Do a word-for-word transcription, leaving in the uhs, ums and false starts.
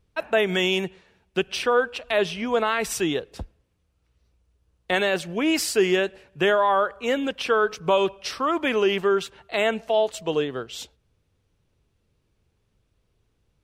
They mean the church as you and I see it. And as we see it, there are in the church both true believers and false believers.